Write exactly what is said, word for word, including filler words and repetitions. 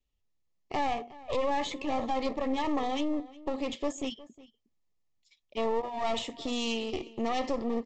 É, eu acho que eu daria pra minha mãe, porque, tipo assim, eu acho que não é todo mundo